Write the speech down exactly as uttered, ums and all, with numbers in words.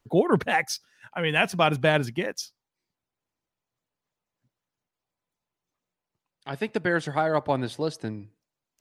quarterbacks, I mean, that's about as bad as it gets. I think the Bears are higher up on this list than